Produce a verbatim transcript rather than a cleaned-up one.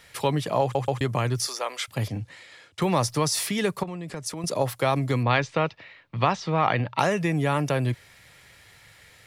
Ich freue mich auch, auch wir beide zusammen sprechen. Thomas, du hast viele Kommunikationsaufgaben gemeistert. Was war in all den Jahren deine